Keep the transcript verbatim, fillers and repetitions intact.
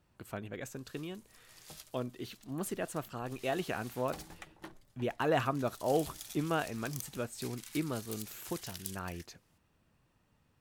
gefallen. Ich war gestern trainieren und ich muss dich jetzt mal fragen, ehrliche Antwort, wir alle haben doch auch immer in manchen Situationen immer so einen Futterneid.